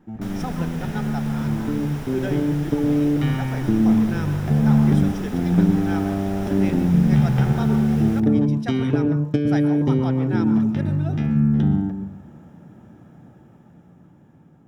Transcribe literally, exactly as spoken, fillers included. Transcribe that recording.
Sau gần năm năm đàm phán, từ đây phía Mỹ đã phải rút khỏi Việt Nam, tạo thế xoay chuyển cho cách mạng Việt Nam. Cho nên, ngày vào tháng ba mươi tháng tư năm một nghìn chín trăm mười lăm, giải phóng hoàn toàn Việt Nam, thống nhất đất nước.